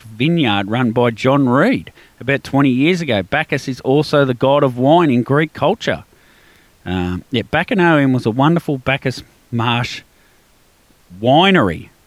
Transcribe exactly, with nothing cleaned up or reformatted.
vineyard run by John Reed about twenty years ago. Bacchus is also the god of wine in Greek culture. Um, yeah, Bacchanalium was a wonderful Bacchus Marsh winery